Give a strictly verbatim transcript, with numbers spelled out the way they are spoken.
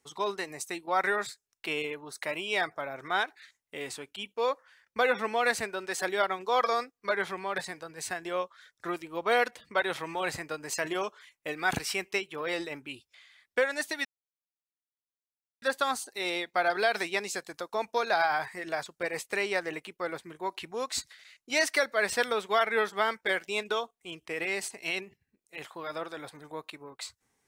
los Golden State Warriors que buscarían para armar eh, su equipo. Varios rumores en donde salió Aaron Gordon, varios rumores en donde salió Rudy Gobert, varios rumores en donde salió el más reciente Joel Embiid. Pero en este video estamos eh, para hablar de Giannis Antetokounmpo, la, la superestrella del equipo de los Milwaukee Bucks. Y es que al parecer los Warriors van perdiendo interés en el jugador de los Milwaukee Bucks.